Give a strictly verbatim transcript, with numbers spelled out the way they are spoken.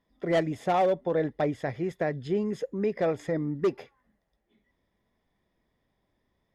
realizado por el paisajista Jens Mikkelsen Beek.